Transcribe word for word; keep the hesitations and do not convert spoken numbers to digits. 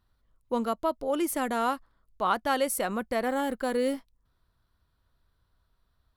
உங்க அப்பா போலீசாடா, பாத்தாலே செம டெரரா இருக்காரு.